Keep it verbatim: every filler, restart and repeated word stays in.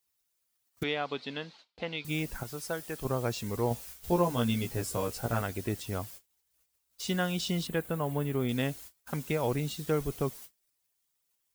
그의 아버지는 페닉이 다섯 살 때 돌아가심으로 홀어머님이 돼서 자라나게 되지요. 신앙이 신실했던 어머니로 인해 함께 어린 시절부터